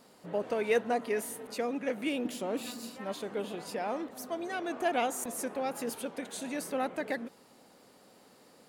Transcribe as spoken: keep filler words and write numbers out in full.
Bo to jednak jest ciągle większość naszego życia. Wspominamy teraz sytuację sprzed tych trzydziestu lat tak jakby